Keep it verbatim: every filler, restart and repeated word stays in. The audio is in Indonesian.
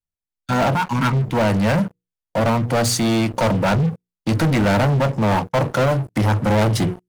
eh, apa orang tuanya, orang tua si korban itu dilarang buat melapor ke pihak berwajib.